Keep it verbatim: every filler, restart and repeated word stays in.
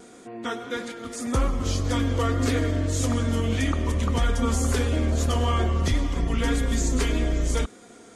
Когда эти пацаны посчитают потери, суммы нули погибают на сцене. Снова один, прогуляюсь без тени.